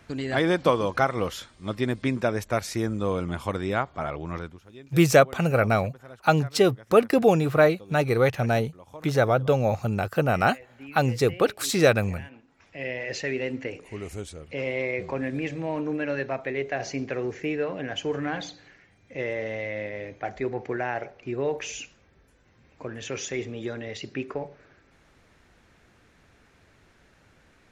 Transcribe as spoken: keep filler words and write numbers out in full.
Hay de todo, Carlos. No tiene pinta de estar siendo el mejor día para algunos de tus oyentes. बिजाब फानग्रानाव आं जोबोद गोबावनिफ्राय नागिरबाय थानाय बिजाबा दङ होनना खोनाना आं जोबोद खुसि जादोंमोन. Es evidente. Julio César. Eh, con el mismo número de papeletas introducido en las urnas, eh, Partido Popular y Vox, con esos seis millones y pico,